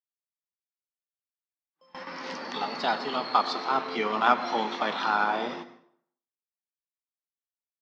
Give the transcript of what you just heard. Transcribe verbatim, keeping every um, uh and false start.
หลังจากที่เราปรับสภาพผิวนะครับโคมไฟท้าย